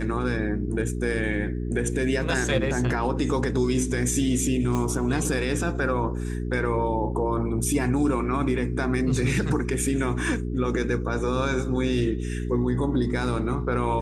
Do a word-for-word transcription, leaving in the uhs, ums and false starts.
¿no? De, de este, de este día tan, tan caótico que tuviste. Sí, sí, no, o sea, una cereza, pero, pero con cianuro, ¿no? Directamente, porque si no, lo que te pasó es muy, pues muy complicado, ¿no? Pero